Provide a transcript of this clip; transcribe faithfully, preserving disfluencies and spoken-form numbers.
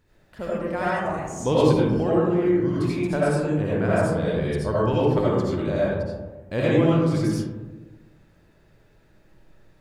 Code guidelines. Most importantly, routine testing and mask mandates are both coming to an end. Anyone who's